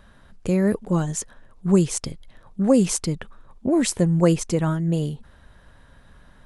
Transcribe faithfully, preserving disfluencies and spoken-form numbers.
There it was, wasted, wasted, worse than wasted on me.